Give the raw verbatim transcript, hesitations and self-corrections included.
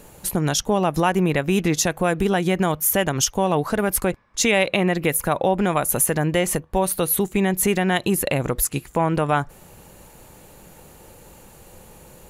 Osnovna škola Vladimira Vidrića, koja je bila jedna od sedam škola u Hrvatskoj, čija je energetska obnova sa sedamdeset posto sufinancirana iz europskih fondova.